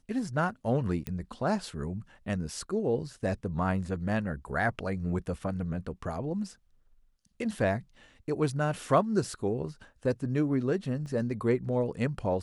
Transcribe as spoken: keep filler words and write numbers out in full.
It is not only in the classroom and the schools that the minds of men are grappling with the fundamental problems. In fact, it was not from the schools that the new religions and the great moral impulse